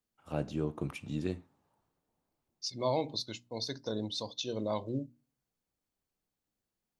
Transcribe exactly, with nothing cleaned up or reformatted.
Radio, comme tu disais. C'est marrant parce que je pensais que tu allais me sortir la roue.